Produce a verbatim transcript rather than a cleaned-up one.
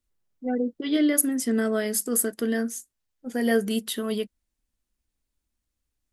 Claro, y tú ya le has mencionado esto, o sea, tú le has, o sea, le has dicho, oye,